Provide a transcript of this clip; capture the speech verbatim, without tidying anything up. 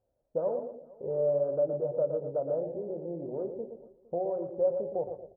é, da Libertadores da América em dois mil e oito foi peça importante.